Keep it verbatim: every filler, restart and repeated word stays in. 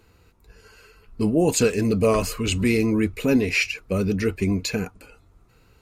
The water in the bath was being replenished by the dripping tap.